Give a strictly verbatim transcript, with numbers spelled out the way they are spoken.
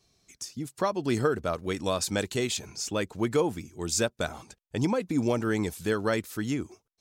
You've probably heard about weight loss medications like Wegovy or Zepbound, and you might be wondering if they're right for you.